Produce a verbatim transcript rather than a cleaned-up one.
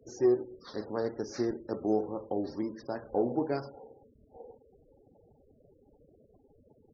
aquecer, é que vai aquecer a borra ou o vinho que está, ou o bagaço.